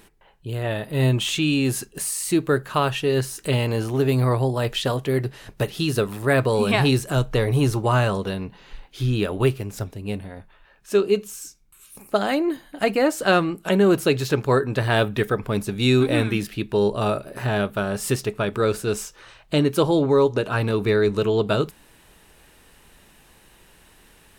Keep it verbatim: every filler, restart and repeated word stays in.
Yeah, and she's super cautious and is living her whole life sheltered, but he's a rebel and yeah. he's out there and he's wild and he awakens something in her. So it's fine, I guess. Um, I know it's like just important to have different points of view, mm-hmm. and these people uh, have uh, cystic fibrosis, and it's a whole world that I know very little about.